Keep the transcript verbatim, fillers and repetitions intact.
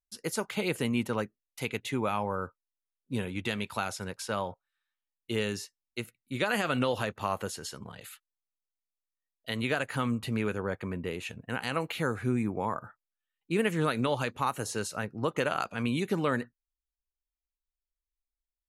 it's okay if they need to like take a two hour, you know, Udemy class in Excel, is if you got to have a null hypothesis in life and you got to come to me with a recommendation. And I don't care who you are. Even if you're like null hypothesis, like look it up. I mean, you can learn